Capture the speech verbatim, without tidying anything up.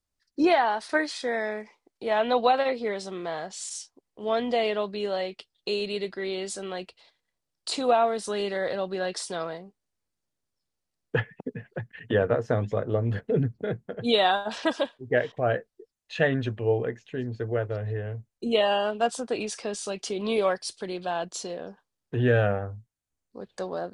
Yeah, for sure. Yeah, and the weather here is a mess. One day it'll be like eighty degrees, and like two hours later it'll be like snowing. Yeah, that sounds like London. Yeah. We get quite changeable extremes of weather here. Yeah, that's what the East Coast like too. New York's pretty bad too Yeah. with the weather.